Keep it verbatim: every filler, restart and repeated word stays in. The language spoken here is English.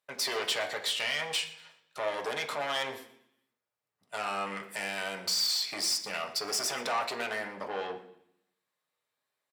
to a check exchange called Anycoin. Um, and he's, you know, so this is him documenting the whole